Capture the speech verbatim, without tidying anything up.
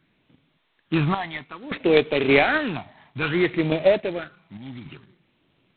И знание того, что это реально, даже если мы этого не видим.